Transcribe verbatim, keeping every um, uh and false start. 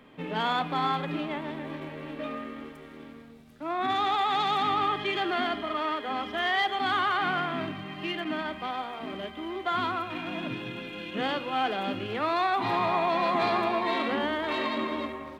J'appartiens quand il me prend dans ses bras, qu'il me parle tout bas, je vois la vie en rose.